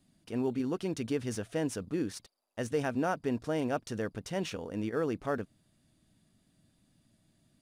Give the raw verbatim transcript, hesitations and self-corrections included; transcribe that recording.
and will be looking to give his offense a boost, as they have not been playing up to their potential in the early part of